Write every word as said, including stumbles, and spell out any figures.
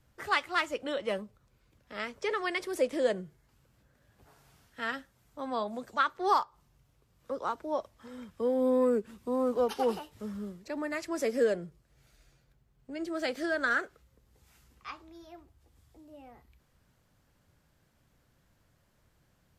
khai khai sạch được chẳng hả chứ nó mới nói chú sạch thường hả mà mở một bắp bùa một bắp bùa ôi ôi bắp bùa chứ mới nói chú sạch thường mình chú sạch thường nó anh đi